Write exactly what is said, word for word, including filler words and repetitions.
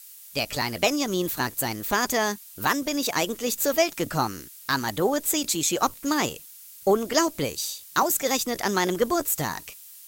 Der kleine Benjamin fragt seinen Vater, wann bin ich eigentlich zur Welt gekommen? Amadoe Cici opt Mai. Unglaublich, ausgerechnet an meinem Geburtstag.